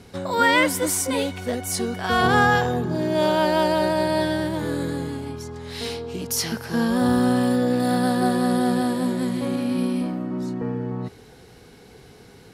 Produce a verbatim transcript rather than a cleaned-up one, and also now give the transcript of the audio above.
Where's the snake that took our lives? He took our lives.